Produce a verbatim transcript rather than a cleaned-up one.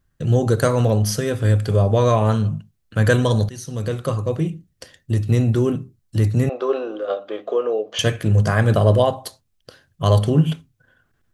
موجة كهرومغناطيسية، فهي بتبقى عبارة عن مجال مغناطيسي ومجال كهربي. الاتنين دول الاتنين دول بيكونوا بشكل متعامد على بعض على طول.